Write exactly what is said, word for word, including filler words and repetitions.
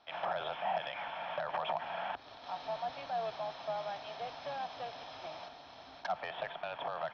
In present heading, Air Force One. Affirmative, I will confirm an ejector after six minutes. Copy, six minutes for